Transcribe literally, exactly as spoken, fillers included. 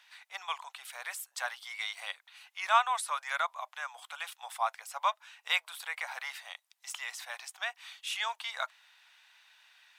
इन मुल्कों की फहरिस्त जारी की गई है। ईरान और सऊदी अरब अपने मुख्तलिफ मुफाद के सबब एक दूसरे के हरीफ हैं, इसलिए इस फहरिस्त में शियों की